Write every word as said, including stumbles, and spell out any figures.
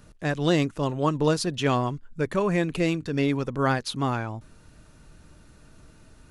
At length, on one blessed jom, the Kohen came to me with a bright smile.